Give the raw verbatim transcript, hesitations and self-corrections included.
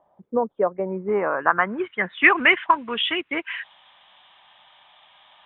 qui organisait euh, la manif, bien sûr, mais Franck Bauchet était